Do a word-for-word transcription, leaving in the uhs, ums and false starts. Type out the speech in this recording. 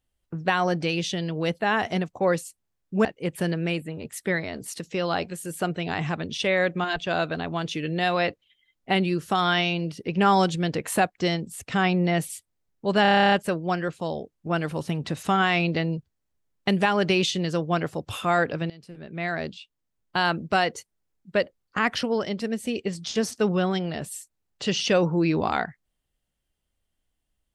validation with that. And of course, when it's an amazing experience to feel like this is something I haven't shared much of, and I want you to know it. And you find acknowledgement, acceptance, kindness. Well, that's a wonderful, wonderful thing to find. And, and validation is a wonderful part of an intimate marriage. Um, but, but actual intimacy is just the willingness to show who you are.